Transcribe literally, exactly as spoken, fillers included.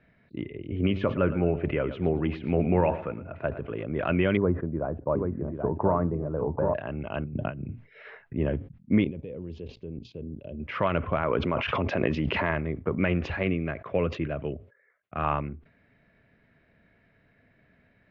he needs to upload more videos more recent, more more often, effectively. And the and the only way he can do that is by you know, sort of grinding a little bit and and and you know meeting a bit of resistance and and trying to put out as much content as he can, but maintaining that quality level. Um,